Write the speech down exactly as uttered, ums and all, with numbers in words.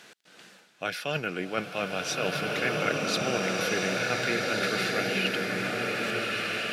I finally went by myself and came back this morning feeling happy and refreshed.